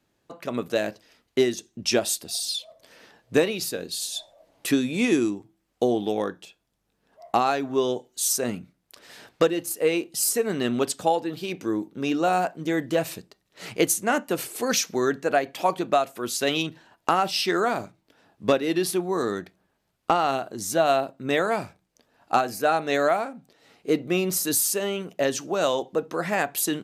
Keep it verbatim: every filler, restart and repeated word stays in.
outcome of that is justice. Then he says, to you, O Lord, I will sing. But it's a synonym, what's called in Hebrew, milah nirdefet. It's not the first word that I talked about for saying Asherah, but it is the word Azamera. Azamera, it means to sing as well, but perhaps in